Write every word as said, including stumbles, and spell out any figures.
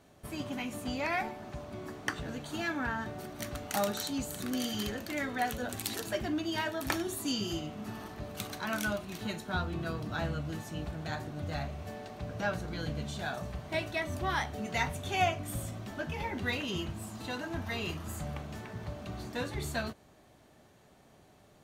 See, can I see her? Show the camera. Oh, she's sweet. Look at her red little, she looks like a mini I Love Lucy. I don't know if you kids probably know I Love Lucy from back in the day, but that was a really good show. Hey, guess what? That's Kix. Look at her braids. Show them the braids. Those are so